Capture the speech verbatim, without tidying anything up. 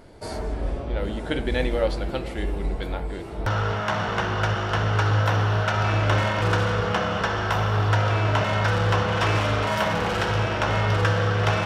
You know, you could have been anywhere else in the country, it wouldn't have been that good.